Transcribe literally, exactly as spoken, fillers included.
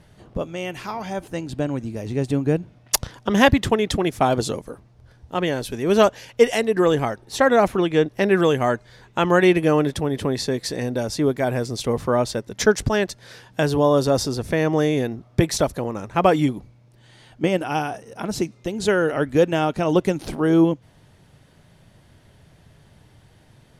But, man, how have things been with you guys? You guys doing good? I'm happy twenty twenty-five is over. I'll be honest with you. It was a, it ended really hard. It started off really good, ended really hard. I'm ready to go into twenty twenty-six and uh, see what God has in store for us at the church plant, as well as us as a family, and big stuff going on. How about you? Man, uh, honestly, things are, are good now. Kind of looking through